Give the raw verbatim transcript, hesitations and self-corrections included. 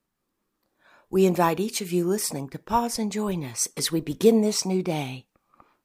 We invite each of you listening to pause and join us as we begin this new day.